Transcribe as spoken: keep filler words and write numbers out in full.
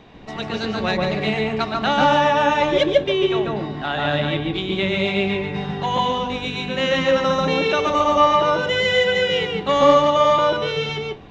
Slickers in the wagon again, come and die, yippee-yay, die, yippee-yay. Oh, little, little,